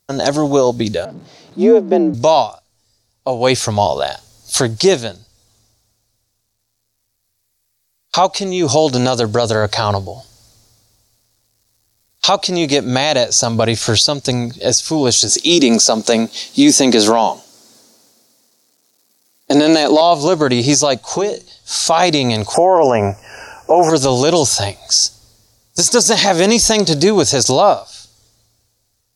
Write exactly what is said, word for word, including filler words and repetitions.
and ever will be done. You have been bought away from all that, forgiven. How can you hold another brother accountable? How can you get mad at somebody for something as foolish as eating something you think is wrong? And in that law of liberty, he's like, quit fighting and quarreling over the little things. This doesn't have anything to do with his love.